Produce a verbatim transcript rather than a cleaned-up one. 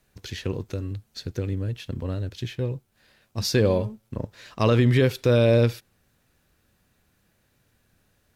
Přišel o ten světelný meč, nebo ne, nepřišel? Asi jo, no. Ale vím, že v té...